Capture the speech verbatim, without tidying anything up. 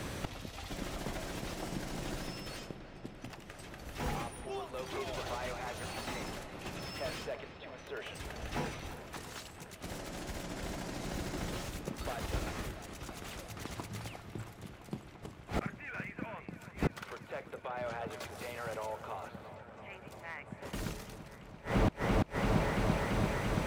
Located the biohazard container. Ten seconds to insertion. Five seconds. Artilla is on. Protect the biohazard container at all costs. Changing mags.